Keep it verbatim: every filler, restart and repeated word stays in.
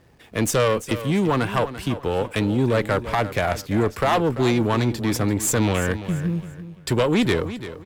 And so if you want to help people and you like our podcast, you are probably wanting to do something similar mm-hmm. to what we do.